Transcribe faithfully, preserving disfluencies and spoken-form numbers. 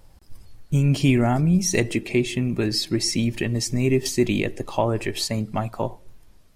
Inghirami's education was received in his native city at the College of Saint Michael.